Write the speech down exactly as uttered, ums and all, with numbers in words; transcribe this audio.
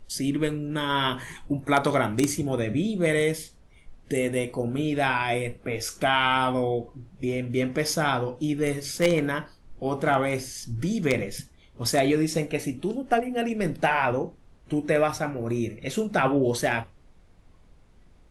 sirven una, un plato grandísimo de víveres, de, de comida, eh, pescado, bien, bien pesado, y de cena, otra vez, víveres. O sea, ellos dicen que si tú no estás bien alimentado, tú te vas a morir. Es un tabú, o sea,